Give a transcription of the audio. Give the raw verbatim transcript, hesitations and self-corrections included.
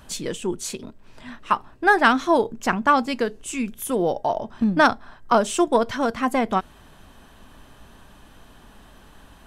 起的诉请。好，那然后讲到这个剧作哦，嗯、那呃舒伯特他在短